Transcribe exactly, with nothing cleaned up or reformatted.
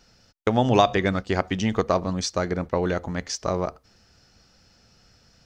Então vamos lá, pegando aqui rapidinho, que eu estava no Instagram para olhar como é que estava